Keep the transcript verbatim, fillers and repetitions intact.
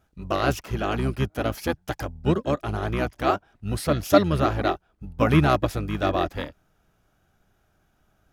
بعض کھلاڑیوں کی طرف سے تکبر اور انانیت کا مسلسل مظاہرہ بڑی ناپسندیدہ بات ہے۔